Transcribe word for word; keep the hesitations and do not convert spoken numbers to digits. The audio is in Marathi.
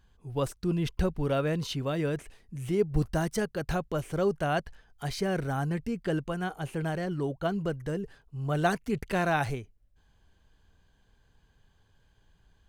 वस्तुनिष्ठ पुराव्यांशिवायच जे भुताच्या कथा पसरवतात अशा रानटी कल्पना असणाऱ्या लोकांबद्दल मला तिटकारा आहे.